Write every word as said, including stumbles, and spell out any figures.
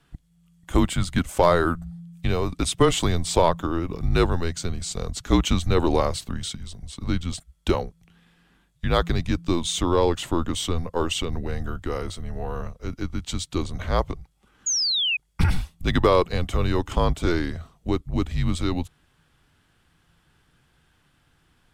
coaches get fired, you know, especially in soccer. It never makes any sense. Coaches never last three seasons. They just don't. You're not going to get those Sir Alex Ferguson, Arsene Wenger guys anymore. It, it, it just doesn't happen. Think about Antonio Conte, what, what he was able to